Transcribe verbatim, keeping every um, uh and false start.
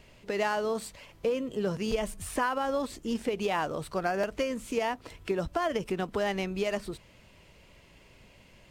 operados en los días sábados y feriados, con advertencia que los padres que no puedan enviar a sus